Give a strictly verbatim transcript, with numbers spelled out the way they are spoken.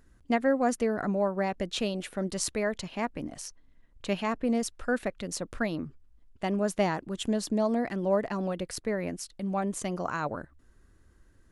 Never was there a more rapid change from despair to happiness, to happiness perfect and supreme, than was that which Miss Milner and Lord Elmwood experienced in one single hour.